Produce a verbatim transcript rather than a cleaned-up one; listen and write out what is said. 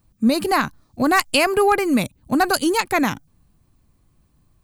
ᱢᱮᱜᱷᱱᱟ, ᱚᱱᱟ ᱮᱢ ᱨᱩᱣᱟᱹᱲᱟᱹᱧ ᱢᱮ ᱾ ᱚᱱᱟ ᱫᱚ ᱤᱧᱟᱜ ᱠᱟᱱᱟ !